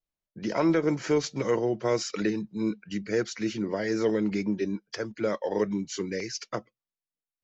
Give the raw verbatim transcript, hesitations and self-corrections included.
Die anderen Fürsten Europas lehnten die päpstlichen Weisungen gegen den Templerorden zunächst ab.